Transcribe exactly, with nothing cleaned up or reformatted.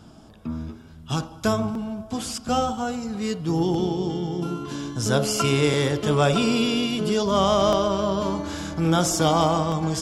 А там пускай ведут за все твои дела на самый